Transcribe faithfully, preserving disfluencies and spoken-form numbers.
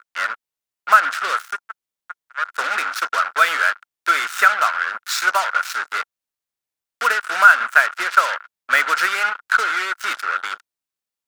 年，曼彻斯特总领事馆官员对香港人施暴的事件。布雷弗曼在接受美国之音特约记者李